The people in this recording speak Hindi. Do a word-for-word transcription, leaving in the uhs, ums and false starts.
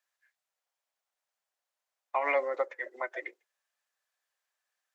हम लोगों तो थे मत